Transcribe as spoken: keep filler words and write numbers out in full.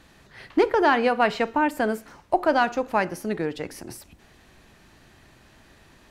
Ne kadar yavaş yaparsanız o kadar çok faydasını göreceksiniz.